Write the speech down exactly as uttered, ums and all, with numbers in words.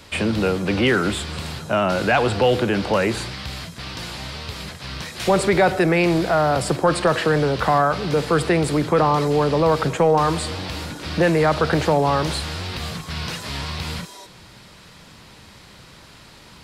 The, the gears, uh, that was bolted in place. Once we got the main uh, support structure into the car, the first things we put on were the lower control arms, then the upper control arms.